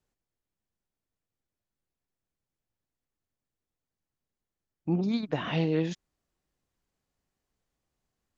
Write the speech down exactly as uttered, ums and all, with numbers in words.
Oui, bah, euh,